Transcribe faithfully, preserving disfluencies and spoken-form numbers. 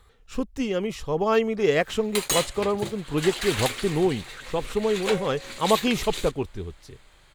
সত্যিই আমি সবাই মিলে একসঙ্গে কাজ করার মতো প্রজেক্টের ভক্ত নই। সবসময় মনে হয় আমাকেই সবটা করতে হচ্ছে।